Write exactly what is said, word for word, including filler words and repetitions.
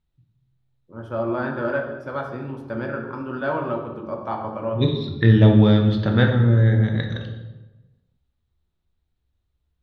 ما شاء الله، انت بقالك سبع سنين مستمر الحمد لله، ولا كنت بتقطع فترات؟ بص، لو مستمر